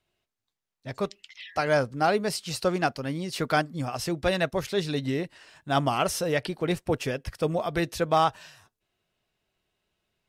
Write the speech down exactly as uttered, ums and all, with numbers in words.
Jako takhle, nalíme si čistou vína, to není nic šokantního. Asi úplně nepošleš lidi na Mars, jakýkoliv počet, k tomu, aby třeba